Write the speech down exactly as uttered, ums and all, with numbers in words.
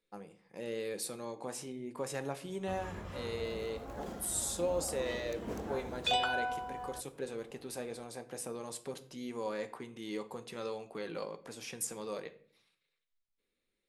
Eh, sono quasi, quasi alla fine e non so se puoi immaginare che percorso ho preso perché tu sai che sono sempre stato uno sportivo e quindi ho continuato con quello, ho preso scienze motorie.